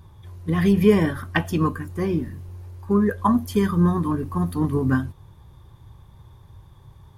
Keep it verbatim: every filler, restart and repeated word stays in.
La rivière Atimokateiv coule entièrement dans le canton d'Aubin.